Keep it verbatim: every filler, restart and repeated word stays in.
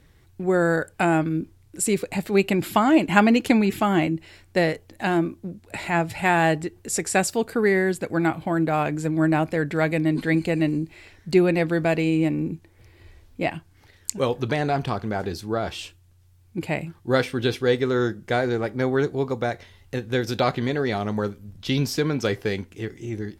we're um, see if, if we can find, how many can we find that um, have had successful careers that were not horn dogs and weren't out there drugging and drinking and doing everybody and yeah. Well, the band I'm talking about is Rush. Okay. Rush were just regular guys. They're like, no, we're, we'll go back. There's a documentary on them where Gene Simmons, I think, either